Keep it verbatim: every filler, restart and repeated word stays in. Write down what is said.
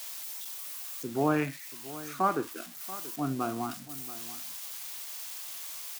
The boy, the boy prodded them one by one, one by one.